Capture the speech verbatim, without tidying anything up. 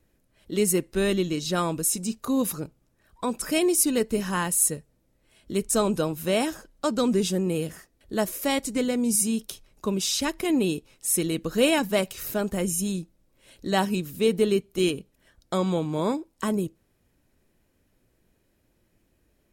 Les épaules et les jambes se découvrent. Entraînez sur la terrasse. Le temps d'un verre ou d'un déjeuner. La fête de la musique, comme chaque année, célébrée avec fantaisie. L'arrivée de l'été, un moment à ne